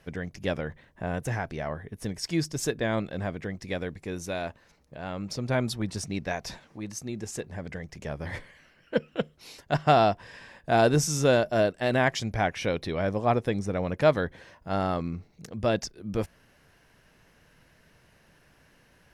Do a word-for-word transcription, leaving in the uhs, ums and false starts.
a drink together. Uh, it's a happy hour. It's an excuse to sit down and have a drink together because uh, um, sometimes we just need that. We just need to sit and have a drink together. uh, uh, this is a, a an action-packed show, too. I have a lot of things that I want to cover. Um, but before